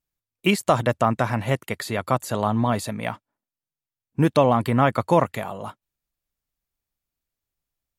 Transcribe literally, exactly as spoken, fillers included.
Istahdetaan tähän hetkeksi ja katsellaan maisemia. Nyt ollaankin aika korkealla.